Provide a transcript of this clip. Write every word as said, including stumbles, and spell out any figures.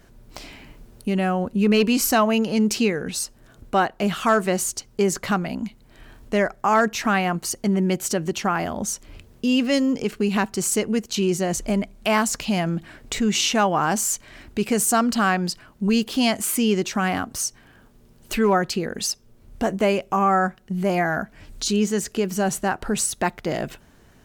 You know, you may be sowing in tears, but a harvest is coming. There are triumphs in the midst of the trials, even if we have to sit with Jesus and ask him to show us, because sometimes we can't see the triumphs through our tears, but they are there. Jesus gives us that perspective.